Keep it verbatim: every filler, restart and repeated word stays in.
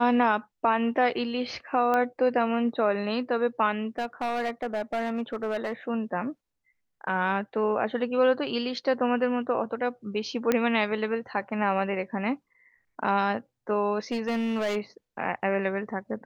আহ না, পান্তা ইলিশ খাওয়ার তো তেমন চল নেই, তবে পান্তা খাওয়ার একটা ব্যাপার আমি ছোটবেলায় শুনতাম। আহ তো আসলে কি বলতো, ইলিশটা তোমাদের মতো অতটা বেশি পরিমাণে অ্যাভেলেবেল থাকে না আমাদের এখানে। আহ তো সিজন ওয়াইজ অ্যাভেলেবেল থাকে।